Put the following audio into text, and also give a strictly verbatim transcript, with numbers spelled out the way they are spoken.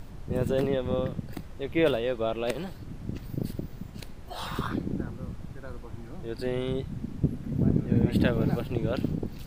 यहाँ चाहिँ नि अब यो के होला यो घरलाई हैन यो चाहिँ यो स्टाफहरु बस्ने घर